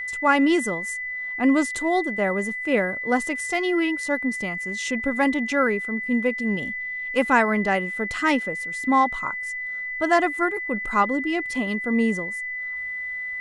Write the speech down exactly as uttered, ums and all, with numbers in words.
why measles, and was told that there was a fear lest extenuating circumstances should prevent a jury from convicting me if I were indicted for typhus or smallpox, but that a verdict would probably be obtained for measles.